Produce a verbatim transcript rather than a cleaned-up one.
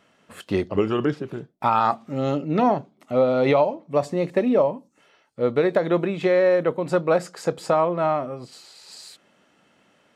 vtip. A byly to dobrý vtipy? A no, jo, vlastně některý jo. Byli tak dobrý, že dokonce Blesk sepsal na